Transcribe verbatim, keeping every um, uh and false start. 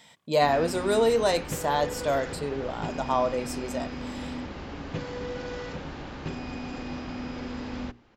Yeah, it was a really like sad start to uh, the holiday season.